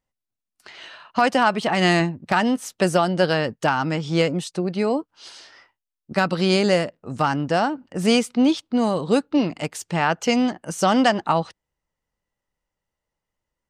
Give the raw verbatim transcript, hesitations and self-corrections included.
Heute habe ich eine ganz besondere Dame hier im Studio, Gabriele Wander. Sie ist nicht nur Rückenexpertin, sondern auch